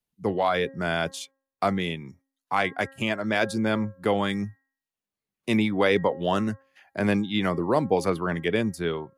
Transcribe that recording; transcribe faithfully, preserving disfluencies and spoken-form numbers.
the Wyatt match. I mean, I, I can't imagine them going any way but one. And then, you know, the Rumbles, as we're going to get into,